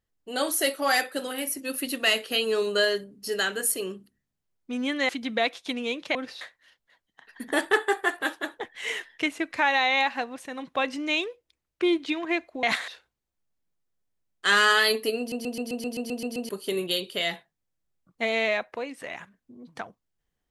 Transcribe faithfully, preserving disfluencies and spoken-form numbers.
Não sei qual é, porque eu não recebi o feedback ainda de nada assim. Menina, é feedback que ninguém quer. Porque se o cara erra, você não pode nem pedir um recurso. Ah, entendi. Porque ninguém quer. É, pois é. Então.